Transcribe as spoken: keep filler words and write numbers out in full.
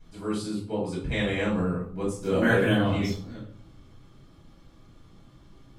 versus, what was it, Pan Am, or what's the American Airlines?